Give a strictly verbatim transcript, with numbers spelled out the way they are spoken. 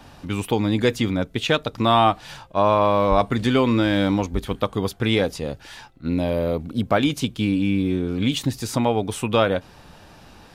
безусловно, негативный отпечаток на э, определенное, может быть, вот такое восприятие э, и политики, и личности самого государя.